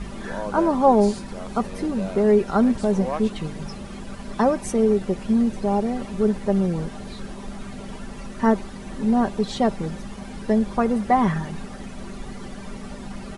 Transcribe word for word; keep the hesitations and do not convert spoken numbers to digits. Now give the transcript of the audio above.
On the whole, of two very unpleasant creatures, I would say that the king's daughter would have been the worst, had not the shepherds been quite as bad.